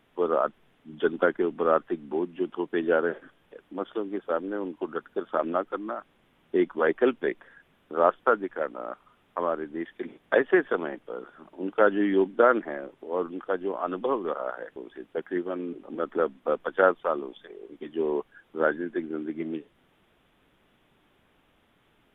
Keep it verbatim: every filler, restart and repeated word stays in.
पर जनता के ऊपर आर्थिक बोझ जो थोपे जा रहे हैं, मसलों के सामने उनको डटकर सामना करना, एक वैकल्पिक रास्ता दिखाना हमारे देश के लिए ऐसे समय पर उनका जो योगदान है और उनका जो अनुभव रहा है, उसे तकरीबन मतलब पचास सालों से उनकी जो राजनीतिक जिंदगी में